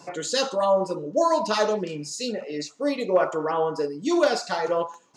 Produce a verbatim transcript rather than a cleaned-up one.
after Seth Rollins, and the world title means Cena is free to go after Rollins and the U S title,